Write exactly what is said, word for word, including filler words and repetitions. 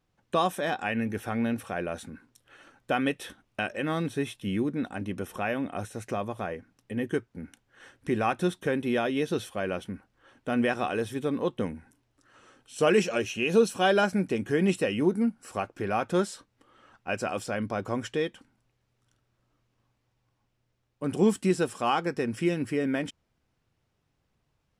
darf er einen Gefangenen freilassen. Damit erinnern sich die Juden an die Befreiung aus der Sklaverei in Ägypten. Pilatus könnte ja Jesus freilassen, dann wäre alles wieder in Ordnung. »Soll ich euch Jesus freilassen, den König der Juden?« fragt Pilatus, als er auf seinem Balkon steht. Und ruft diese Frage den vielen, vielen Menschen